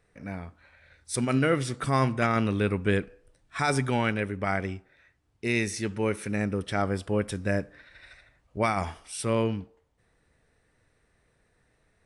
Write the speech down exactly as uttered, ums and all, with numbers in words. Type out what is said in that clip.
now. So my nerves have calmed down a little bit. How's it going, everybody? Is your boy Fernando Chavez, boy to that. Wow. So